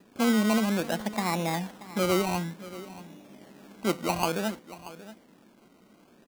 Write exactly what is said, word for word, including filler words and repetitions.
พรุ่งนี้ไม่ได้วันหยุดราชการนะรู้หรือยังหยุดยาวด้วย